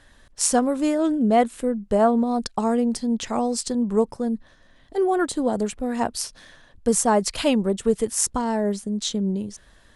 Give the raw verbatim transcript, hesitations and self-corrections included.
Somerville, Medford, Belmont, Arlington, Charleston, Brooklyn, and one or two others perhaps, besides Cambridge with its spires and chimneys.